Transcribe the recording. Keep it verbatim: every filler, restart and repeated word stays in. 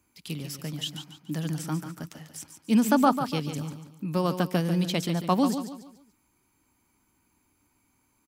Такие лес, конечно. Даже на санках катаются. И на собаках я видела. Была такая замечательная повозка.